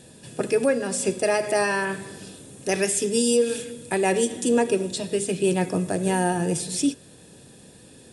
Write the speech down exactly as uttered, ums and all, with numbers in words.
Porque bueno, se trata de recibir a la víctima que muchas veces viene acompañada de sus hijos.